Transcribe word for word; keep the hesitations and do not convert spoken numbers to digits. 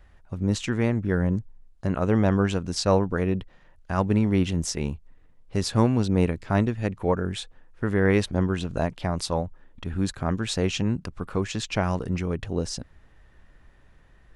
of Mister Van Buren and other members of the celebrated Albany Regency. His home was made a kind of headquarters for various members of that council, to whose conversation the precocious child enjoyed to listen.